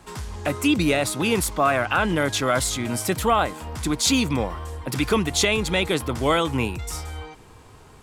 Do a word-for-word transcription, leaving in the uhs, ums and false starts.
At D B S, we inspire and nurture our students to thrive, to achieve more, and to become the change makers the world needs.